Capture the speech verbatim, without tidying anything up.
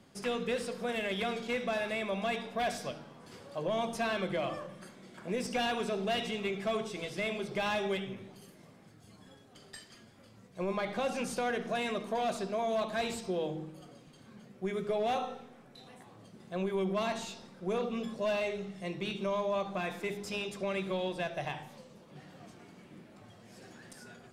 Still disciplining a young kid by the name of Mike Pressler a long time ago. And this guy was a legend in coaching. His name was Guy Whitten. And when my cousin started playing lacrosse at Norwalk High School, we would go up and we would watch Wilton play and beat Norwalk by fifteen, twenty goals at the half.